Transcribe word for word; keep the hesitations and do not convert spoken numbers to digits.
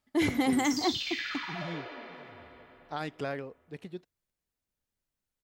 Ay, claro. Es que yo